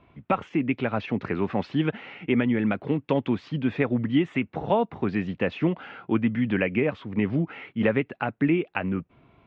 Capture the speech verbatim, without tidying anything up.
Par ses déclarations très offensives, Emmanuel Macron tente aussi de faire oublier ses propres hésitations. Au début de la guerre, souvenez-vous, il avait appelé à ne